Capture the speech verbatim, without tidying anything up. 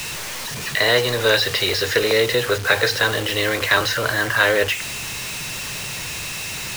Air University is affiliated with Pakistan Engineering Council and Higher Education.